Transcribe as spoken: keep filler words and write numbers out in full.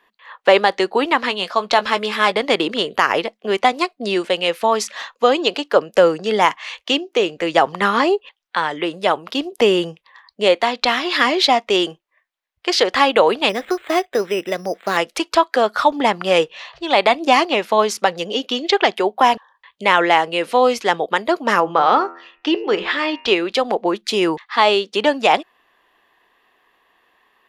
Vậy mà từ cuối năm hai nghìn không trăm hai mươi hai đến thời điểm hiện tại đó, người ta nhắc nhiều về nghề voice với những cái cụm từ như là kiếm tiền từ giọng nói, à, luyện giọng kiếm tiền, nghề tay trái hái ra tiền. Cái sự thay đổi này nó xuất phát từ việc là một vài TikToker không làm nghề nhưng lại đánh giá nghề voice bằng những ý kiến rất là chủ quan. Nào là nghề voice là một mảnh đất màu mỡ, kiếm mười hai triệu trong một buổi chiều, hay chỉ đơn giản